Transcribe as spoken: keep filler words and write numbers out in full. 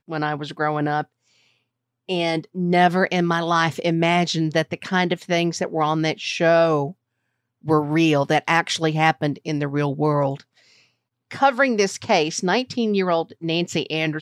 when I was growing up, and never in my life imagined that the kind of things that were on that show were real, that actually happened in the real world. Covering this case, nineteen-year-old Nancy Anderson